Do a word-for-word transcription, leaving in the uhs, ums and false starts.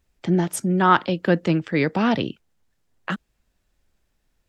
then that's not a good thing for your body.